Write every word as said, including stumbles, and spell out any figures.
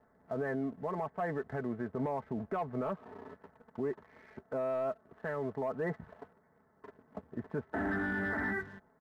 And then one of my favourite pedals is the Marshall Governor, which uh, sounds like this. It's just